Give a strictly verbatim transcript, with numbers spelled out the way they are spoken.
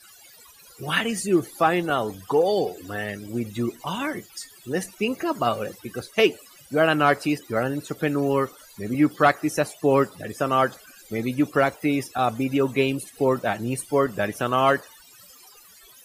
What is your final goal, man, with your art? Let's think about it, because, hey, you are an artist, you are an entrepreneur, maybe you practice a sport, that is an art. Maybe you practice a video game sport, an e-sport, that is an art.